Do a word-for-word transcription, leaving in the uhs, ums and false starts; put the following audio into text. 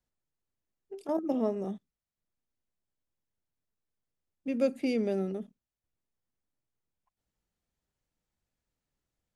Allah Allah. Bir bakayım ben onu.